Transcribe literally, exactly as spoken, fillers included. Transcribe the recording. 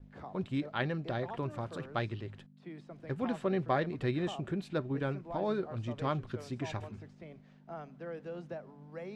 und je einem Diaclone-Fahrzeug beigelegt. Er wurde von den beiden italienischen Künstlerbrüdern Paul und Gitan Brizzi geschaffen.